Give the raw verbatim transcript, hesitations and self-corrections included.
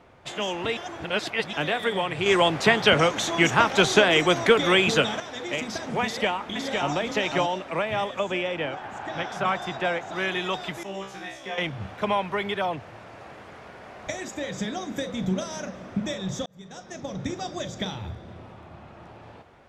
And everyone here on tenterhooks, you'd have to say, with good reason. It's Huesca, and they take on Real Oviedo. I'm excited, Derek. Really looking forward to this game. Come on, bring it on. Este es el once titular del Sociedad Deportiva Huesca.